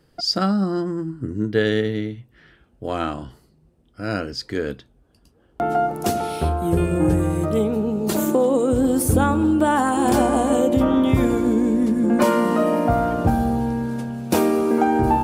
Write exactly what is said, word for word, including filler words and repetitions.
Someday. Wow, that is good. You're waiting for somebody new.